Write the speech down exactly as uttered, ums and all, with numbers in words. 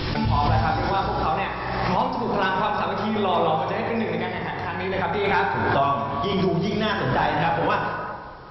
พร้อมแล้วครับเรียกว่าพวกเขาเนี่ยพร้อมจะปลุกพลังความสามัคคีหล่อหลอมจะให้เป็นหนึ่งในการแข่งขันครั้งนี้เลยครับพี่ครับถูกต้องยิ่งดูยิ่งน่าสนใจนะครับผมว่า